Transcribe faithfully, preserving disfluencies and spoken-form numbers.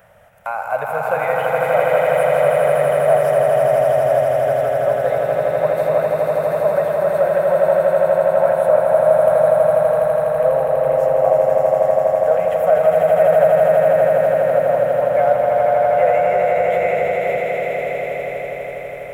A, a Defensoria Judiciária da Educação, não tem condições, principalmente condições econômicas, não é só é o principal. Então a gente faz uma diferença para um advogado, e aí a gente